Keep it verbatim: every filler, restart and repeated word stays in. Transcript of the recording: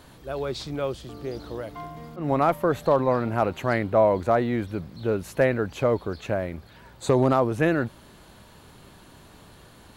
That way she knows she's being corrected. When I first started learning how to train dogs, I used the, the standard choker chain. So when I was entered,